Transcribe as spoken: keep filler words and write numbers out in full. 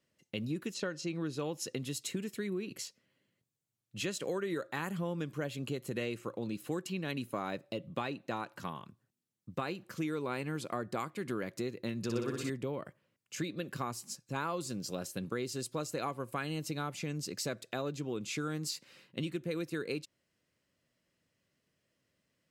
and you could start seeing results in just two to three weeks. Just order your at-home impression kit today for only fourteen ninety-five dollars at Byte dot com. Byte clear liners are doctor-directed and delivered, delivered to your door. Treatment costs thousands less than braces, plus they offer financing options, accept eligible insurance, and you could pay with your H...